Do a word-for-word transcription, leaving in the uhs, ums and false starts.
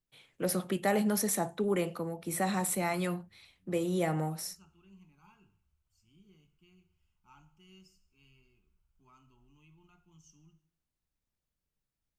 los hospitales no se saturen como quizás hace años No se veíamos. satura en general. Sí, es que antes, eh, cuando uno iba a una consulta,